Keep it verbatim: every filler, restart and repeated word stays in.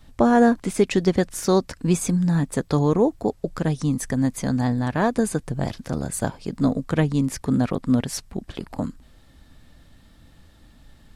листопада тисяча дев'ятсот вісімнадцятого року Українська Національна Рада затвердила Західноукраїнську Народну Республіку.